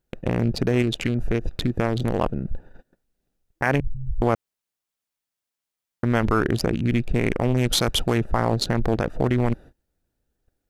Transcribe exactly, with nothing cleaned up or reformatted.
and today is June fifth, two thousand eleven. Adding to remember is that U D K only accepts WAV files sampled at forty-one